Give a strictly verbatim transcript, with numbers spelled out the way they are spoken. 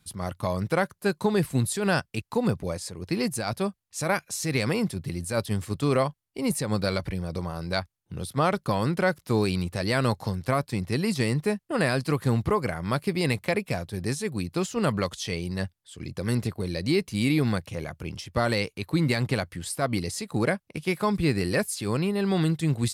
smart contract, come funziona e come può essere utilizzato? Sarà seriamente utilizzato in futuro? Iniziamo dalla prima domanda. Uno smart contract, o in italiano contratto intelligente, non è altro che un programma che viene caricato ed eseguito su una blockchain, solitamente quella di Ethereum, che è la principale e quindi anche la più stabile e sicura, e che compie delle azioni nel momento in cui